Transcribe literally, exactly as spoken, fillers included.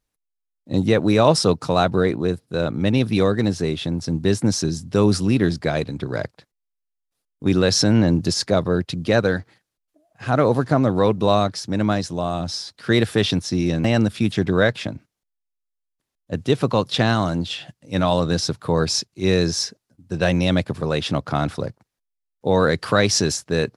And yet we also collaborate with uh, many of the organizations and businesses those leaders guide and direct. We listen and discover together how to overcome the roadblocks, minimize loss, create efficiency, and plan the future direction. A difficult challenge in all of this, of course, is the dynamic of relational conflict, or a crisis that